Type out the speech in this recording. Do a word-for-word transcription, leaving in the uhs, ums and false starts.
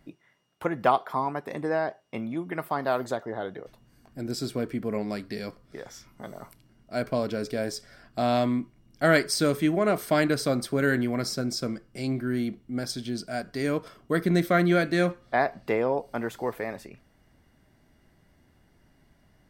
Put a .com at the end of that, and you're going to find out exactly how to do it. And this is why people don't like Dale. Yes, I know. I apologize, guys. Um, all right, so if you want to find us on Twitter and you want to send some angry messages at Dale, where can they find you at, Dale? At Dale underscore fantasy.